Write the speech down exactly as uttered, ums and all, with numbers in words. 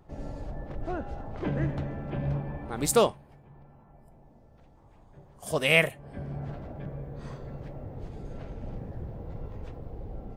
¿Me han visto? Joder.